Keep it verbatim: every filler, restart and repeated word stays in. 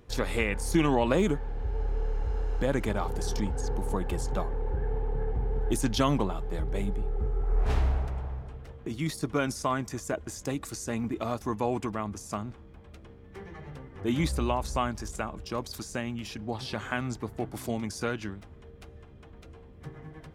your head sooner or later. Better get off the streets before it gets dark. It's a jungle out there, baby. They used to burn scientists at the stake for saying the Earth revolved around the sun. They used to laugh scientists out of jobs for saying you should wash your hands before performing surgery.